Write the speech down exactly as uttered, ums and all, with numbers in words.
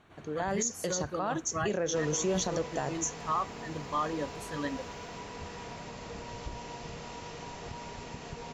naturals, els acords i resolucions adoptats.